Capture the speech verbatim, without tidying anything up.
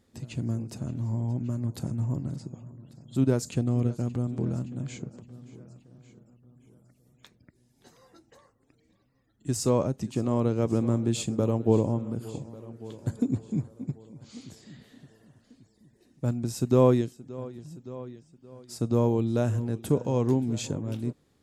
که من تنها منو تنها نذار، زود از کنار قبرم بلند نشد. یه ساعتی کنار قبر من بشین برام قرآن بخون. من به صدای صدا و لحن تو آروم میشم ولی